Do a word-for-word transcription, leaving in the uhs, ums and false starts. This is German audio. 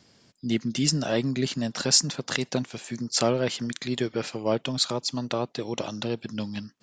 Neben diesen eigentlichen Interessenvertretern verfügen zahlreiche Mitglieder über Verwaltungsratsmandate oder andere Bindungen.